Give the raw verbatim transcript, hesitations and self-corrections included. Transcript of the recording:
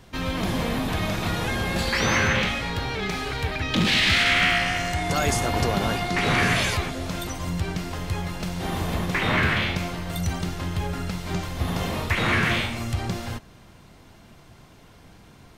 大したことはない。